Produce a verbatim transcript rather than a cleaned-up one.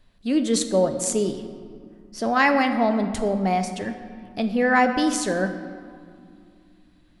You just go and see." So I went home and told master, and here I be, sir.